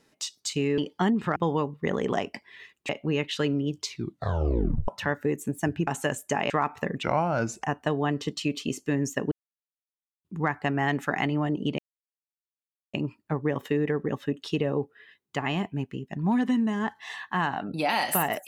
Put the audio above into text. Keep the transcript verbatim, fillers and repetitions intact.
to unprobable will really like we actually need to alter our foods, and some people processed diet drop their jaws at the one to two teaspoons that we recommend for anyone eating a real food or real food keto diet, maybe even more than that. Um, yes. But